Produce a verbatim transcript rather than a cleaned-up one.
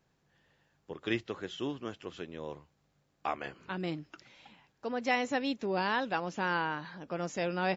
Por Cristo Jesús nuestro Señor. Amén. Amén. Como ya es habitual, vamos a conocer una vez